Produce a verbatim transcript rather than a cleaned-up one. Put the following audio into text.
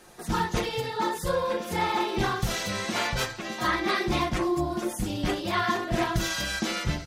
Skoczyło słońce już, pana nie puści jak broń.